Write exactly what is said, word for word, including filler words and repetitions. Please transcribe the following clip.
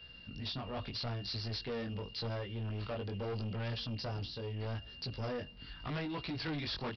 It's not rocket science, is this game, but uh, you know, you've got to be bold and brave sometimes to uh, to play it. I mean, looking through your squad,